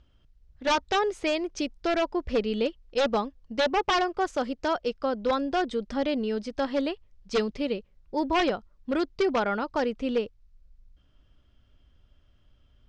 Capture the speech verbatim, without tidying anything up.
ରତନ୍ ସେନ୍ ଚିତ୍ତୋରକୁ ଫେରିଲେ ଏବଂ ଦେବପାଳଙ୍କ ସହିତ ଏକ ଦ୍ୱନ୍ଦ୍ୱ ଯୁଦ୍ଧରେ ନିୟୋଜିତ ହେଲେ, ଯେଉଁଥିରେ ଉଭୟ ମୃତ୍ୟୁବରଣ କରିଥିଲେ ।